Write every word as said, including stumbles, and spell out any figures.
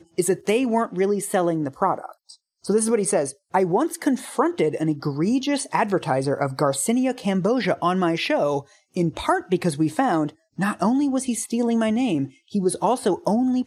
is that they weren't really selling the product. So this is what he says. I once confronted an egregious advertiser of Garcinia Cambogia on my show, in part because we found not only was he stealing my name, he was also only